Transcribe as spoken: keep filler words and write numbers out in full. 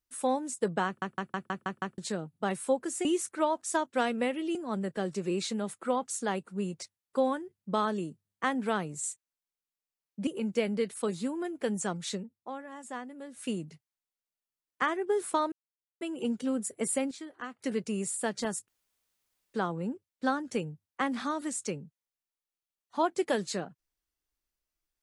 forms the back agriculture. By focusing, these crops are primarily on the cultivation of crops like wheat, corn, barley, and rice. The intended for human consumption or as animal feed. Arable farming includes essential activities such as plowing, planting, and harvesting. Horticulture.